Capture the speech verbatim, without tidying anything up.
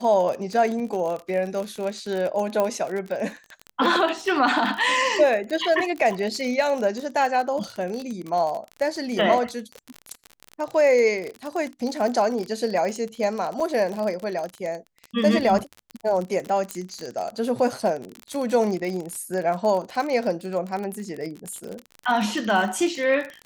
后你知道英国别人都说是欧洲小日本哦，是吗？对，就是那个感觉是一样的，就是大家都很礼貌，但是礼貌之中他会他会平常找你就是聊一些天嘛，陌生人他会也会聊天，但是聊天那种点到即止的，就是会很注重你的隐私，然后他们也很注重他们自己的隐私。啊，是的，其实